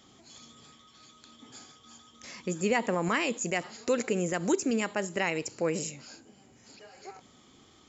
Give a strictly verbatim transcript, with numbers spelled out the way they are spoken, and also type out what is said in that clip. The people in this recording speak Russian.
С девятого мая тебя только не забудь меня поздравить позже.